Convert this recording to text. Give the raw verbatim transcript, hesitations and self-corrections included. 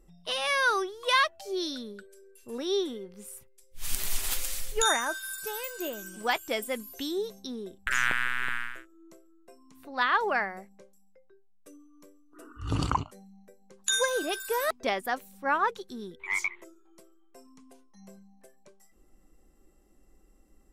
Ew, yucky! Leaves. You're outstanding! What does a bee eat? Flower. Way to go! What does a frog eat?